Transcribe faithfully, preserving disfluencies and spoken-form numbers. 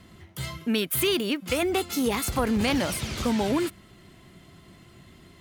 Mid City vende Kias por menos, como un